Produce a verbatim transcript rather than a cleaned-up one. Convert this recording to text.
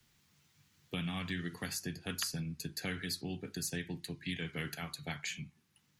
Bernardo requested Hudson to tow his all-but-disabled torpedo boat out of action.